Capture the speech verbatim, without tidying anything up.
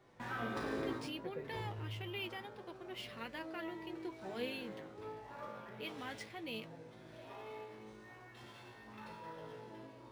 তো জীবনটা আসলেই জানো তো কখনো সাদা কালো কিন্তু হয়ই না, এর মাঝখানে